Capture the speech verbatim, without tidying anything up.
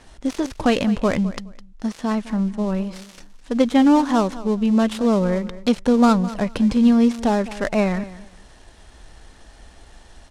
This is quite important, aside from voice, for the general health will be much lowered if the lungs are continually starved for air.